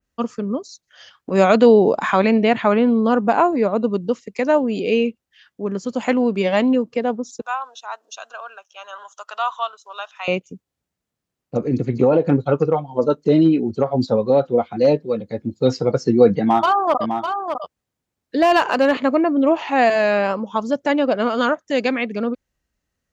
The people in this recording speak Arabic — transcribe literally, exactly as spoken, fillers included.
نار في النُص، ويقعدوا حوالين داير حوالين النار بقى ويقعدوا بالدُف كده وي إيه، واللي صوته حلو وبيغنّي وكده بُص بقى مش عاد مش قادرة أقول لك يعني أنا مفتقداها خالص والله في حياتي. طَب أنتم في الجوالة كانوا بيخلّوكم تروحوا محافظات تاني وتروحوا مسابقات ورحلات والّا كانت مقتصرة بس جوّه الجامعة آه، الجامعة؟ آه. لا، لأ، ده إحنا كُنّا بنروح محافظات تانية وج أنا أنا رُحت جامعة جنوب